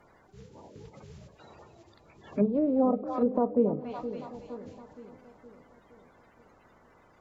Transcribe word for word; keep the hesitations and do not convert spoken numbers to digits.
Нью-Йорк с высоты.